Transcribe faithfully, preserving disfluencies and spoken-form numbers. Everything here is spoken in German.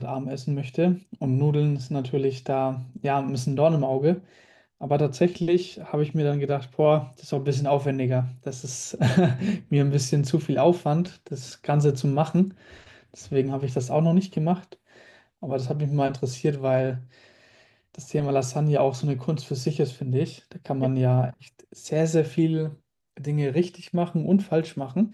arm essen möchte. Und Nudeln ist natürlich da, ja, ein bisschen Dorn im Auge. Aber tatsächlich habe ich mir dann gedacht, boah, das ist auch ein bisschen aufwendiger. Das ist mir ein bisschen zu viel Aufwand, das Ganze zu machen. Deswegen habe ich das auch noch nicht gemacht. Aber das hat mich mal interessiert, weil das Thema Lasagne auch so eine Kunst für sich ist, finde ich. Da kann man ja echt sehr, sehr viel Dinge richtig machen und falsch machen.